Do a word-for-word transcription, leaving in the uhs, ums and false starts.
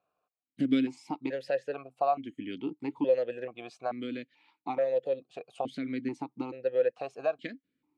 Böyle sa- benim saçlarım falan dökülüyordu. Ne kullanabilirim gibisinden böyle arama motor şey, sosyal medya hesaplarında böyle test ederken